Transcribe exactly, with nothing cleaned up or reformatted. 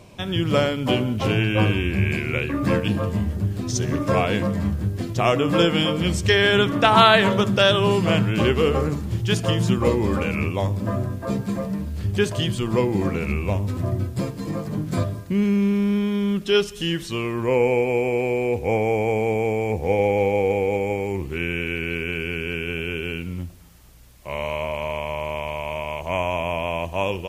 And you land in jail, you beauty, say you're crying, tired of living and scared of dying, but that old man river just keeps a rolling along, just keeps a rolling along, mm, just keeps a rolling along.